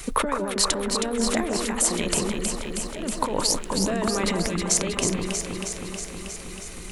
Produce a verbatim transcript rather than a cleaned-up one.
The crow once told me I was very fascinating. Of course, the bird might have been mistaken.